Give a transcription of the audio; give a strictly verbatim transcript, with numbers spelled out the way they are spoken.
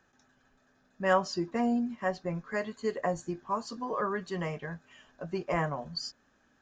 Maelsuthain has been credited as the possible originator of the Annals.